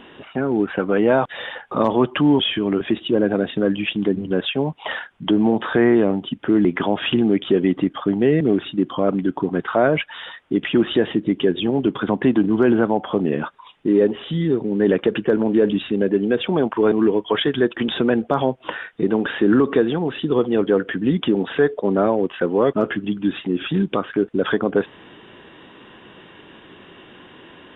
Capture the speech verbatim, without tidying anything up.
au Savoyard, un retour sur le Festival international du film d'animation, de montrer un petit peu les grands films qui avaient été primés, mais aussi des programmes de courts-métrages, et puis aussi à cette occasion de présenter de nouvelles avant-premières. Et Annecy, on est la capitale mondiale du cinéma d'animation, mais on pourrait nous le reprocher de l'être qu'une semaine par an. Et donc c'est l'occasion aussi de revenir vers le public, et on sait qu'on a en Haute-Savoie un public de cinéphiles, parce que la fréquentation